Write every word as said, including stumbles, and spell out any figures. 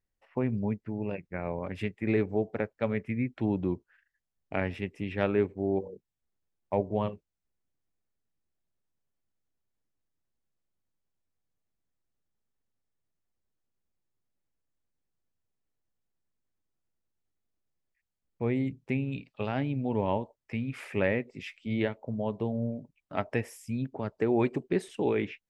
Foi muito legal. A gente levou praticamente de tudo. A gente já levou alguma. Foi, tem lá em Muro Alto tem flats que acomodam até cinco, até oito pessoas.